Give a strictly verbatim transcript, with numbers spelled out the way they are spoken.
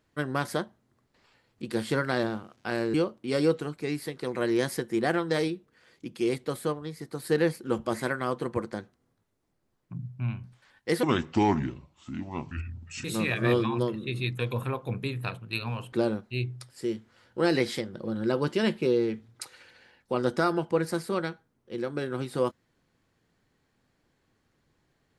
en masa y cayeron a, a y hay otros que dicen que en realidad se tiraron de ahí y que estos ovnis, estos seres, los pasaron a otro portal. Mm. Eso... Una historia, sí, una... Sí, sí, no, a ver, no, no, sí, sí, hay que cogerlo con pinzas, digamos. Claro, sí. sí, una leyenda. Bueno, la cuestión es que cuando estábamos por esa zona, el hombre nos hizo bajar